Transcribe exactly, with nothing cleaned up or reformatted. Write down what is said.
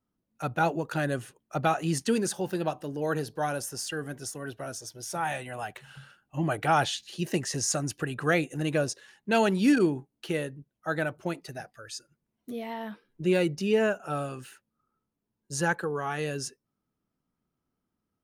about what kind of about he's doing this whole thing about the Lord has brought us the servant, this Lord has brought us this Messiah, and you're like, "Oh my gosh, he thinks his son's pretty great." And then he goes, "No, and you, kid, are gonna point to that person." Yeah. The idea of Zachariah's